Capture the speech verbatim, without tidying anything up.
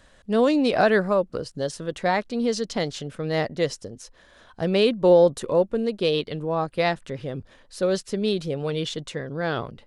Knowing the utter hopelessness of attracting his attention from that distance, I made bold to open the gate and walk after him, so as to meet him when he should turn round.